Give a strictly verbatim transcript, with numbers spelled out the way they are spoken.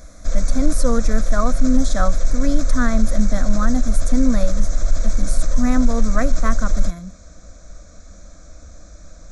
The tin soldier fell from the shelf three times and bent one of his tin legs, but he scrambled right back up again.